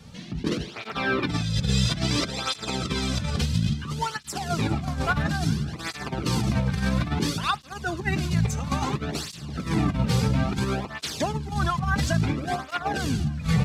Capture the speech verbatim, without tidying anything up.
I wanna tell you, man, I've heard the way you talk. Don't roll your eyes at me, woman.